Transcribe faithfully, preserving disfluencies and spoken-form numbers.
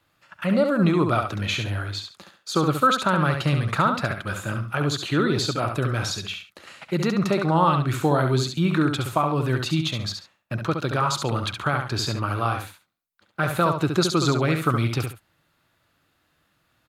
I never knew about the missionaries, so the first time I came in contact with them, I was curious about their message. It didn't take long before I was eager to follow their teachings and put the gospel into practice in my life. I felt that this was a way for me to